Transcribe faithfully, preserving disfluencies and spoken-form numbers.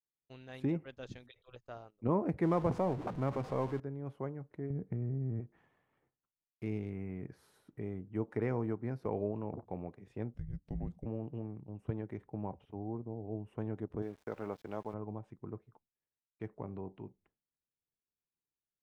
una Sí, interpretación que tú le estás dando. no, es que me ha pasado, me ha pasado que he tenido sueños que eh, eh, s- eh, yo creo, yo pienso, o uno como que siente que esto no es como un, un- un sueño que es como absurdo, o un sueño que puede ser relacionado con algo más psicológico, que es cuando tú